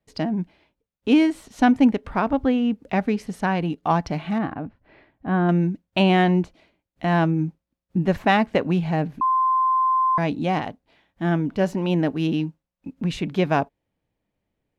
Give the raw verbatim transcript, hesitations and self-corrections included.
system is something that probably every society ought to have. Um, and um, the fact that we have right yet um, doesn't mean that we we should give up